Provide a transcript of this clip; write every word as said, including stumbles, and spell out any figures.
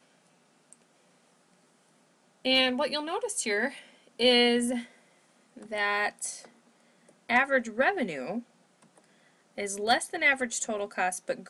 And what you'll notice here is that average revenue is less than average total cost but